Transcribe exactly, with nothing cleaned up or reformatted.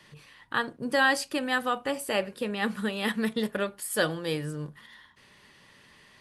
Ah, então, eu acho que a minha avó percebe que a minha mãe é a melhor opção mesmo.